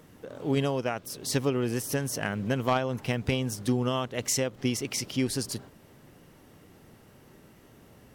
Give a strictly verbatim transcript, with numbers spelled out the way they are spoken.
We know that civil resistance and non-violent campaigns do not accept these excuses to